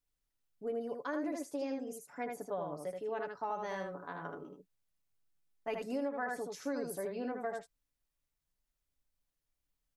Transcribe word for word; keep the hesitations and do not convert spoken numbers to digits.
when you understand these principles, if you want to call them um, like universal truths or universal